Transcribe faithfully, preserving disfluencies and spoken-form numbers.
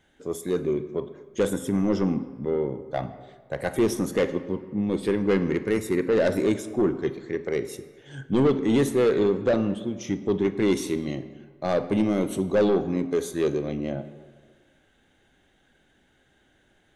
следует. Вот, в частности, мы можем там, так ответственно сказать, вот, вот мы все время говорим репрессии, репрессии, а их сколько, этих репрессий? Ну вот, если в данном случае под репрессиями а, понимаются уголовные преследования,